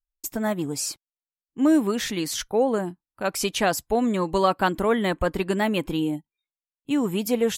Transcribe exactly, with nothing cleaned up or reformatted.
Остановилась. Мы вышли из школы, как сейчас помню, была контрольная по тригонометрии, и увидели,